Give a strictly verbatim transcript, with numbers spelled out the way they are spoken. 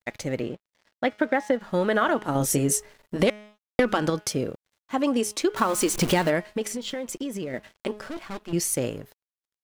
activity. Like Progressive home and auto policies, they're bundled too. Having these two policies together makes insurance easier and could help you save.